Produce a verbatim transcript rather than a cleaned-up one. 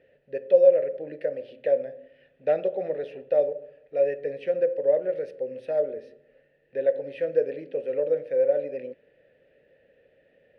de toda la República Mexicana, dando como resultado la detención de probables responsables de la comisión de delitos del orden federal y del